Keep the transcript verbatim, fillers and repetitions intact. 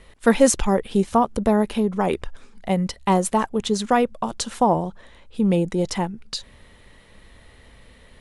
For his part, he thought the barricade ripe, and as that which is ripe ought to fall, he made the attempt.